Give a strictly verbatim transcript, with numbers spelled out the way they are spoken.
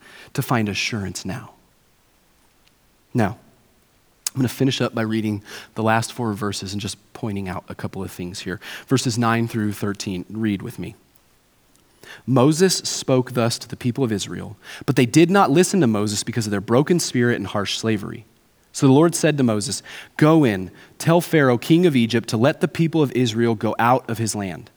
to find assurance now. Now, I'm going to finish up by reading the last four verses and just pointing out a couple of things here. Verses nine through thirteen, read with me. Moses spoke thus to the people of Israel, but they did not listen to Moses because of their broken spirit and harsh slavery. So the Lord said to Moses, "Go in, tell Pharaoh, king of Egypt, to let the people of Israel go out of his land."